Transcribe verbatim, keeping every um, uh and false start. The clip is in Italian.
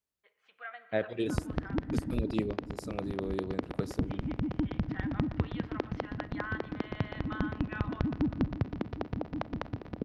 Sicuramente Eh, per il s stesso motivo, stesso motivo io que per questo Sì, sì, sì, sì, ceh ma poi io sono appassionata di anime, manga, ho